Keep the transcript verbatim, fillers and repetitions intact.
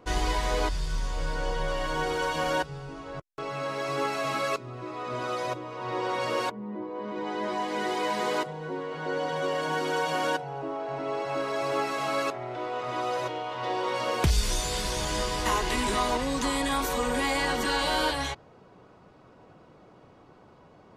Holding on forever.